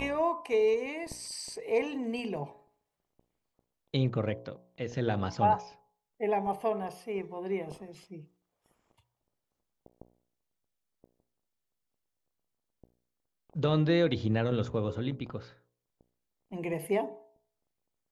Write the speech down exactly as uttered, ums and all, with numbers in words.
Creo que es el Nilo. Incorrecto, es el Ah, Amazonas. el Amazonas, sí, podría ser, sí. ¿Dónde originaron los Juegos Olímpicos? ¿En Grecia?